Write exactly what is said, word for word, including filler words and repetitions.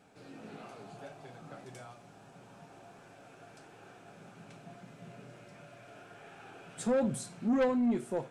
Stepped in and cut it out. Tubbs, run, you fuck.